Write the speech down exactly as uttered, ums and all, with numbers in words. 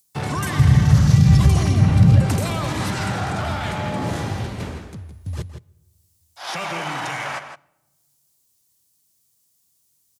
Sudden death.